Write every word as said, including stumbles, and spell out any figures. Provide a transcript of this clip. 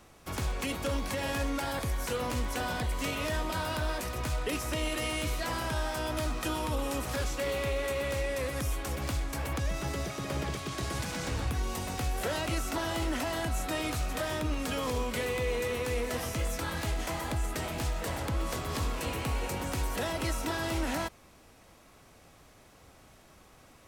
Die dunkle Nacht zum Tag dir macht. Ich seh dich an und du verstehst. Vergiss mein Herz nicht, wenn du gehst. Vergiss mein Herz nicht, wenn du gehst. Vergiss mein Herz.